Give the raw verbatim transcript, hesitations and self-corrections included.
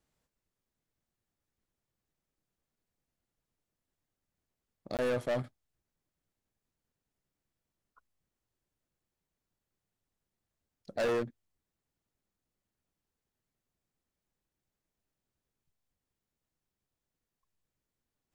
ايوه فاهم. ايوه.